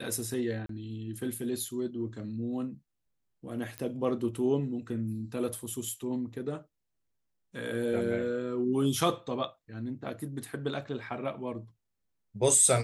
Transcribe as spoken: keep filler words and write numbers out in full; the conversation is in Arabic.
الأساسية يعني فلفل أسود وكمون، وهنحتاج برضو توم، ممكن ثلاث فصوص توم كده. تمام. آه وشطة بقى، يعني انت اكيد بتحب الاكل الحراق برضو. بص،